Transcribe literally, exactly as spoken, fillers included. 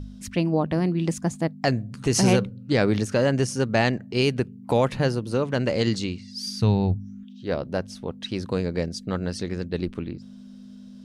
spring water, and we'll discuss that. And this ahead. is a yeah, we'll discuss. And this is a ban A the court has observed and the L G. So yeah, that's what he's going against, not necessarily the Delhi police.